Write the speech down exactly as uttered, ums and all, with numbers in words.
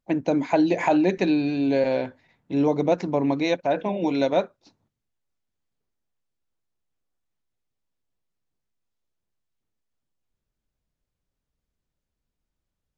انت محل حليت ال- الوجبات البرمجية بتاعتهم واللابات؟